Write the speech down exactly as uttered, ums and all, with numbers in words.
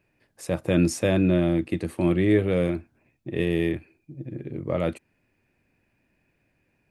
certaines scènes euh, qui te font rire euh, et euh, voilà.